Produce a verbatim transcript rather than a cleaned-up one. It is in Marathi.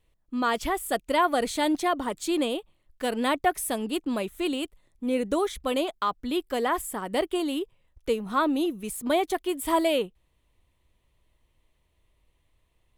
माझ्या सतरा वर्षांच्या भाचीने कर्नाटक संगीत मैफिलीत निर्दोषपणे आपली कला सादर केली तेव्हा मी विस्मयचकित झाले.